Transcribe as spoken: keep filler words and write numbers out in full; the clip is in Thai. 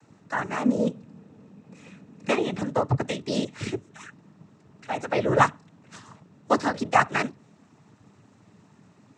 ก่อนหน้านี้แกเห็นทำตัวปกติดีใครจะไปรู้ล่ะว่าเธอคิดแบบนั้น